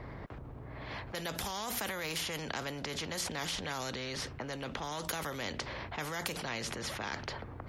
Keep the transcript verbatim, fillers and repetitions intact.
The Nepal Federation of Indigenous Nationalities and the Nepal government have recognized this fact.